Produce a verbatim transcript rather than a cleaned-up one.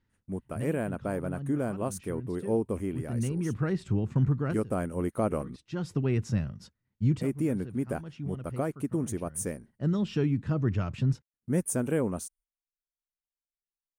Mutta eräänä päivänä kylään laskeutui outo hiljaisuus. Jotain oli kadonnut. Ei tiennyt mitä, mutta kaikki tunsivat sen. Metsän reunassa